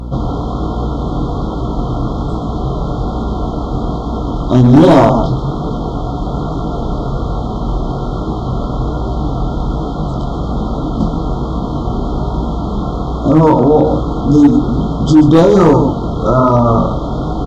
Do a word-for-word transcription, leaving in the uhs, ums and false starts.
And yet, the Judeo uh,